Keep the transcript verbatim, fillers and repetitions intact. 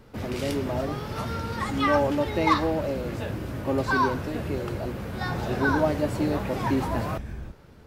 Familia de mi madre, no, no tengo eh, conocimiento de que alguno haya sido deportista.